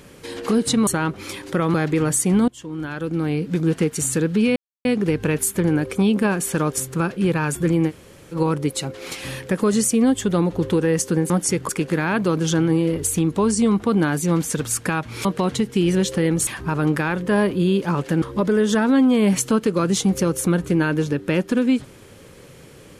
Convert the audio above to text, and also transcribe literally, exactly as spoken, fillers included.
koje ćemo sa promoja bila sinoć u Narodnoj biblioteci Srbije, gde je predstavljena knjiga Srodstva i razdaljine Gordića. Također sinoć u Domu kulture Studentske grad održan je simpozijum pod nazivom Srpska početi izveštajem avangarda i alternativa. Obeležavanje stote godišnjice od smrti Nadežde Petrović